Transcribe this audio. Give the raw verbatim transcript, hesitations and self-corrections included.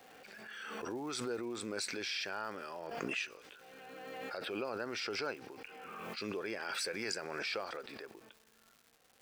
روز به روز مثل شمع آب می شد. حتی الله آدم شجاعی بود، چون دوره افسری زمان شاه را دیده بود.